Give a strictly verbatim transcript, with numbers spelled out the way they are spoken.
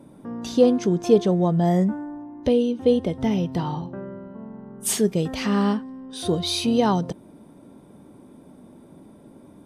天主借着我们卑微的代祷，赐给他所需要的。